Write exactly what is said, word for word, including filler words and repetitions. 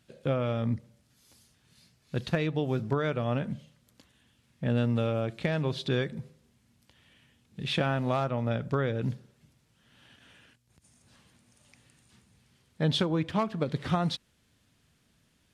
um, a table with bread on it, and then the candlestick, it shined light on that bread. And so we talked about the concept